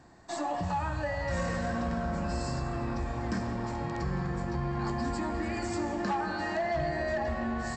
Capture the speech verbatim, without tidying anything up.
So heartless. How could you be so heartless?